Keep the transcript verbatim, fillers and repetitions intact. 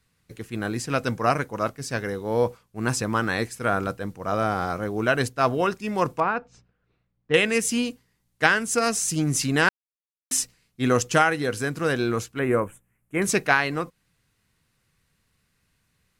que finalice la temporada. Recordar que se agregó una semana extra a la temporada regular. Está Baltimore, Pats, Tennessee, Kansas, Cincinnati y los Chargers dentro de los playoffs. ¿Quién se cae? ¿No?